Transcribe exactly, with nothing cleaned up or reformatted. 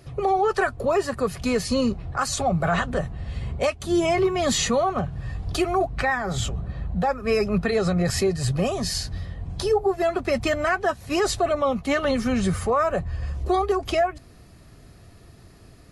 Uma outra coisa que eu fiquei assim assombrada é que ele menciona que no caso da empresa Mercedes-Benz, que o governo do P T nada fez para mantê-la em Juiz de Fora, quando eu quero